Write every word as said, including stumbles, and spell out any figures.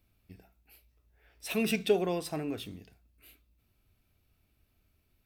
상식적으로 사는 것입니다.